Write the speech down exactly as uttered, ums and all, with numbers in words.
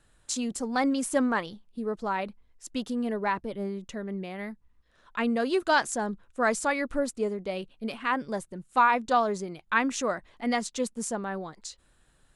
to you to lend me some money," he replied, speaking in a rapid and determined manner. "I know you've got some, for I saw your purse the other day, and it hadn't less than five dollars in it, I'm sure, and that's just the sum I want."